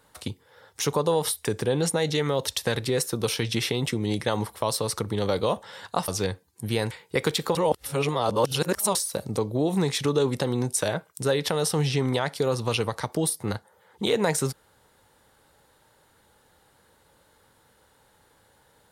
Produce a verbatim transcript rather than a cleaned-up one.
Przykładowo w cytryn znajdziemy od czterdziestu do sześćdziesięciu miligramów kwasu askorbinowego, a fazy. Więc jako ciekawe ma że do głównych źródeł witaminy C zaliczane są ziemniaki oraz warzywa kapustne. Nie jednak ze